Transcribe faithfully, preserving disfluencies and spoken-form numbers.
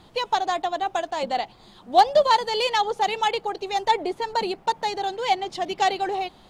ಸತ್ಯ ಪರದಾಟವನ್ನ ಪಡ್ತಾ ಇದ್ದಾರೆ. ಒಂದು ವಾರದಲ್ಲಿ ನಾವು ಸರಿ ಮಾಡಿ ಕೊಡ್ತೀವಿ ಅಂತ ಡಿಸೆಂಬರ್ ಇಪ್ಪತ್ತೈದರಂದು ಎನ್ಎಚ್ ಅಧಿಕಾರಿಗಳು